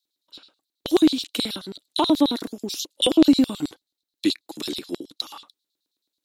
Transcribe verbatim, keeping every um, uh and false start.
Oikean avaruusoljon, pikkuveli huutaa.